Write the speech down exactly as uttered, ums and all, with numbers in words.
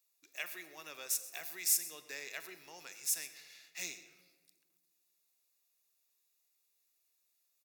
Every one of us, every single day, every moment, he's saying, hey,